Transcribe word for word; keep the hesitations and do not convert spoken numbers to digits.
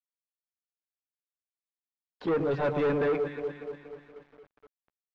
¿Quién nos atiende?